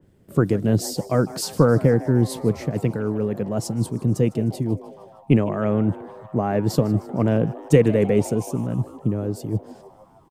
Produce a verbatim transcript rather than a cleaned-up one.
forgiveness arcs for our characters, which I think are really good lessons we can take into, you know, our own lives on, on a day-to-day basis. And then, you know, as you